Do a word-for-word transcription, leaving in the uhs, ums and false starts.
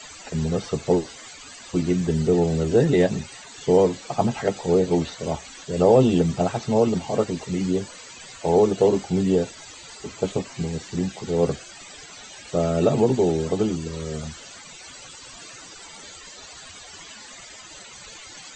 كان ممثل قوي جدا جدا وما زال يعني، بس هو عمل حاجات قوية قوي الصراحة. يعني هو اللي أنا حاسس إن هو اللي محرك الكوميديا، أو هو اللي طور الكوميديا واكتشف ممثلين كتار. فلا برضه راجل